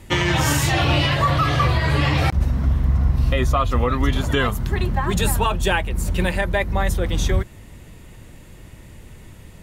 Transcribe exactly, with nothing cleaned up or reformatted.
Hey Sasha, what did we just do? That's pretty bad. We just swapped jackets. Can I have back mine so I can show you?